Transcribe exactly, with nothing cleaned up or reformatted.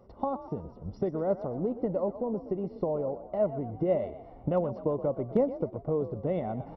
Toxins from cigarettes are leaked into Oklahoma City soil every day. No one spoke up against the proposed ban.